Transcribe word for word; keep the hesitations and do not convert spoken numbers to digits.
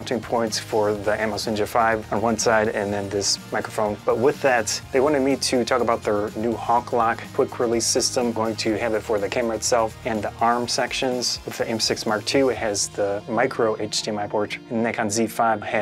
Points for the Atmos Ninja five on one side and then this microphone. But with that, they wanted me to talk about their new Hawklock quick release system. I'm going to have it for the camera itself and the arm sections. With the M six Mark two, it has the micro H D M I port, and the Nikon Z five has